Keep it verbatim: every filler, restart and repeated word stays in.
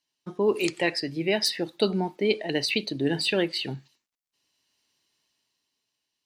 Impôts et taxes diverses furent augmentés à la suite de l'insurrection.